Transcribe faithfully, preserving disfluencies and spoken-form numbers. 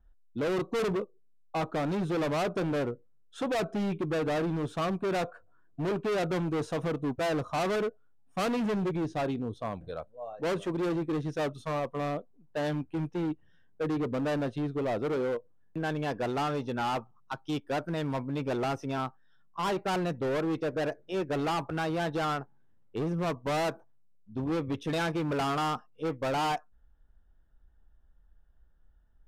लोर कुर्ब आकानी जुलमात अंदर सुबह तीक बेदारी नू साम के रख, मुल्के अदम दे सफर तू पहल खावर, फानी जिंदगी सारी नू साम के रख। बहुत शुक्रिया जी कुरैशी साहब, तुसां अपना टाइम कीमती कड़ी के बंदा इन्हां चीज को हाजिर होयो। इन्हां दियां गल्लां वी जनाब हकीकत ने मबनी गल्लां सियां। अजकल ने दौर विच अगर ये गल्लां अपनाइयां जान, इस मोहब्बत दुए बिछड़ियां की मिलाना, ये बड़ा